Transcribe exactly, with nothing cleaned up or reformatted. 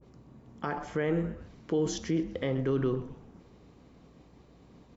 Art Friend Pho Street and Dodo